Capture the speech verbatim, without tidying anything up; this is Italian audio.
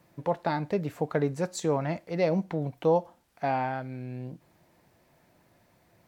importante di focalizzazione ed è un punto ehm,